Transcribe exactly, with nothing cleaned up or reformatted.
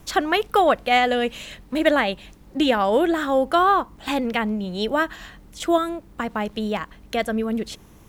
ฉันไม่โกรธแกเลยไม่เป็นไรเดี๋ยวเราก็แพลนกันอย่างนี้ว่าช่วงปลายปลายปีอ่ะแกจะมีวันหยุด